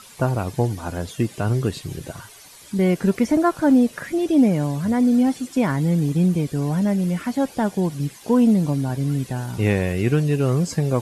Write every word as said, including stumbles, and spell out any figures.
없다라고 말할 수 있다는 것입니다. 네, 그렇게 생각하니 큰일이네요. 하나님이 하시지 않은 일인데도 하나님이 하셨다고 믿고 있는 것 말입니다. 예, 이런 일은 생각